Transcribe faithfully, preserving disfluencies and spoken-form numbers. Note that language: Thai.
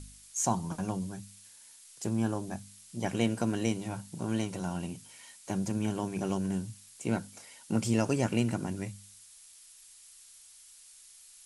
สองอารมณ์ไว้จะมีอารมณ์แบบอยากเล่นก็มาเล่นใช่ป่ะก็มาเล่นกับเราอะไรเงี้ยแต่มันจะมีอารมณ์อีกอารมณ์หนึ่งที่แบบบางทีเราก็อยากเล่นกับมันเว้ย